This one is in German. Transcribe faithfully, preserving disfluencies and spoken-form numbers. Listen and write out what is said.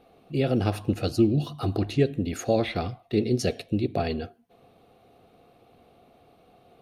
ehrenhaften Versuch amputierten die Forscher den Insekten die Beine.